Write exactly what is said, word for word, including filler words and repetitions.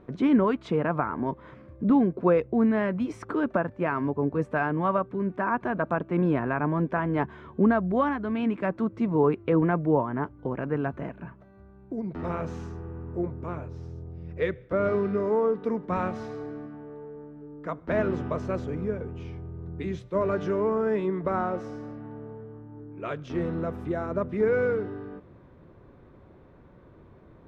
e noi c'eravamo. Dunque, un disco e partiamo con questa nuova puntata. Da parte mia, Lara Montagna, una buona domenica a tutti voi e una buona ora della terra. Un pas, un pas, e poi un altro pas. Cappello spassato iuc, pistola giù in bas. La gente la fiada più.